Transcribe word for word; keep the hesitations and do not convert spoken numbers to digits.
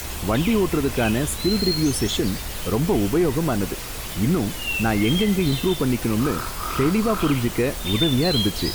வண்டி ஓட்டுறதுக்கான skill review session ரொம்ப உபயோகமானது. இன்னும் நான் எங்கெங்க இம்ப்ரூவ் பண்ணிக்கணும்னு தெளிவா புரிஞ்சுக்க உதவியா இருந்துச்சு.